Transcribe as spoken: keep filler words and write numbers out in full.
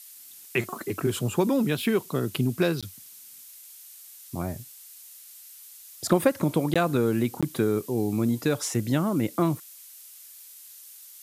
Et que et que le son soit bon, bien sûr, que qu'il nous plaise. Ouais. Parce qu'en fait, quand on regarde, heu, l'écoute, heu, au moniteur, c'est bien, mais un